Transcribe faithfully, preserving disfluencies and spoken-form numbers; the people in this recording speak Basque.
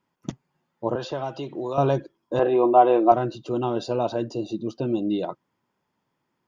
Horrexegatik udalek herri ondare garrantzitsuena bezala zaintzen zituzten mendiak.